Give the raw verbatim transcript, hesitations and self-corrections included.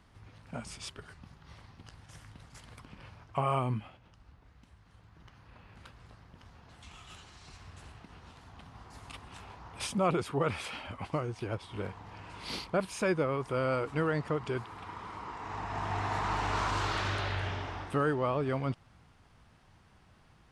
That's the spirit. Um, it's not as wet as it was yesterday. I have to say though, the new raincoat did very well. You almost